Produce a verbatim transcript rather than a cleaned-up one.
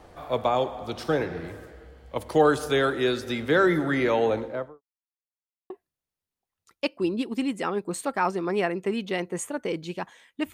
about the Trinity, of course, there is the very real and ever... E quindi utilizziamo in questo caso in maniera intelligente e strategica le